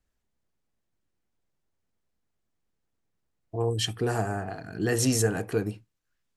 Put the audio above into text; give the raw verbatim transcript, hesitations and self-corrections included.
اه، شكلها لذيذة الأكلة دي.